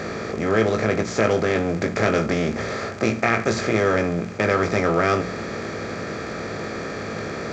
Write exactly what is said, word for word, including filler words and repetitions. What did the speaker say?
You were able to kind of get settled in to kind of the the atmosphere and, and everything around.